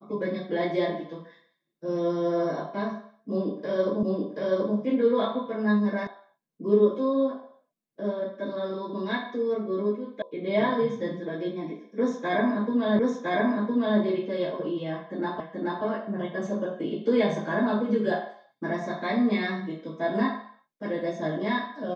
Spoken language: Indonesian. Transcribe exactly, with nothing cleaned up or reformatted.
Aku banyak belajar gitu. Eh, apa mung- eh, mung- eh, Mungkin dulu aku pernah ngerasa guru tuh eh, terlalu mengatur, guru tuh terlalu idealis dan sebagainya gitu. Terus sekarang aku malah terus sekarang aku malah jadi kayak oh iya, kenapa kenapa mereka seperti itu ya sekarang aku juga merasakannya gitu. Karena pada dasarnya